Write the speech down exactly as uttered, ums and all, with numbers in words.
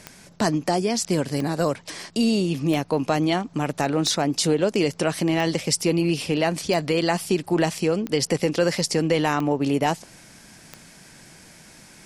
pantallas de ordenador. Y me acompaña Marta Alonso Anchuelo, directora general de Gestión y Vigilancia de la Circulación de este Centro de Gestión de la Movilidad.